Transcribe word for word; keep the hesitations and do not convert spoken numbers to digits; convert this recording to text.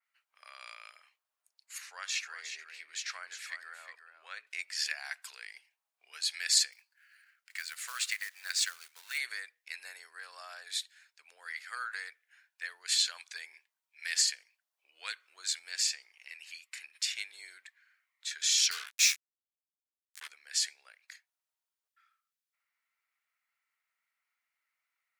uh, frustrated. He was trying to figure out what exactly was missing. Because at first he didn't necessarily believe it, and then he realized the more he heard it, there was something missing. What was missing? And he continued to search for the missing link.